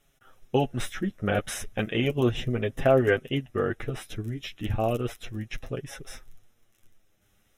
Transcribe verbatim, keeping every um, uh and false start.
OpenStreetMaps enable humanitarian aid workers to reach the hardest to reach places.